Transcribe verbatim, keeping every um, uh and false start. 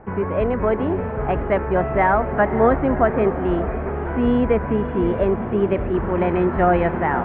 With anybody except yourself, but most importantly, see the city and see the people and enjoy yourself.